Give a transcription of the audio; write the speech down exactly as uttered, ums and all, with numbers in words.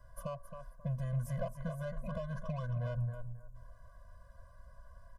in dem sie abgesägt oder gestohlen werden.